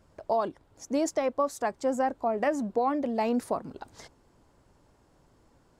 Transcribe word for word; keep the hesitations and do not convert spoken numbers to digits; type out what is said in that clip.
all. These type of structures are called as bond line formula.